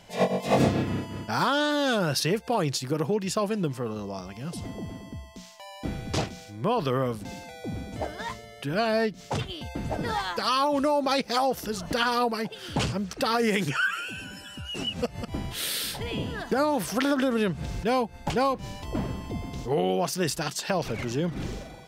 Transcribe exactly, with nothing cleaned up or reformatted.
Ah, save points. You got to hold yourself in them for a little while, I guess. Mother of... Day. Oh no, my health is down. My, I'm dying. No, no, no. Oh, what's this? That's health, I presume.